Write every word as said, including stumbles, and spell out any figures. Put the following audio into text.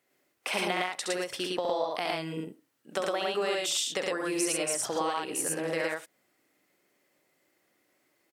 connect with people, and the language that we're using is Pilates, and they're there